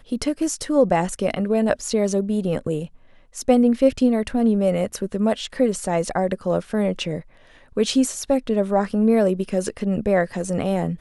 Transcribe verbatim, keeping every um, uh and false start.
He took his tool basket and went upstairs obediently, spending fifteen or twenty minutes with the much-criticized article of furniture, which he suspected of rocking merely because it couldn't bear Cousin Anne.